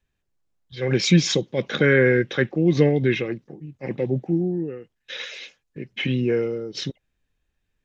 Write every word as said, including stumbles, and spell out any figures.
Disons, les Suisses sont pas très, très causants déjà, ils, ne parlent pas beaucoup. euh, et puis, euh,